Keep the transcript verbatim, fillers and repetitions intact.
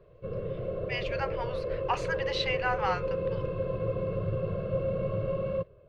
Mecburen havuz. Aslında bir de şeyler vardı. Bu